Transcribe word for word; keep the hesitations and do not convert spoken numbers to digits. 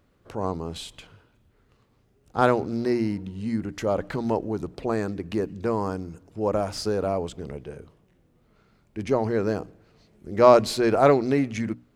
promised. I don't need you to try to come up with a plan to get done what I said I was going to do. Did y'all hear that? And God said, I don't need you to